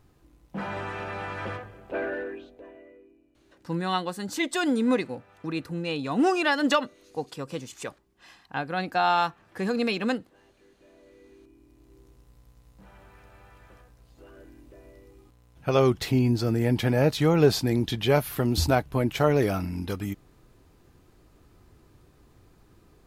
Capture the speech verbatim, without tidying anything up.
분명한 것은 실존 인물이고 우리 동네의 영웅이라는 점 꼭 기억해 주십시오. 아, 그러니까 그 형님의 이름은 Hello, teens on the internet. You're listening to Jeff from Snack Point Charlie on W.